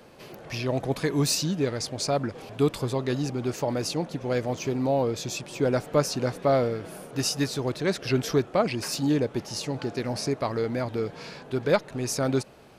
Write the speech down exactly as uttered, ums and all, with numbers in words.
Puis j'ai rencontré aussi des responsables d'autres organismes de formation qui pourraient éventuellement euh, se substituer à l'A F P A si l'A F P A euh, décidait de se retirer, ce que je ne souhaite pas. J'ai signé la pétition qui a été lancée par le maire de, de Berck, mais c'est un dossier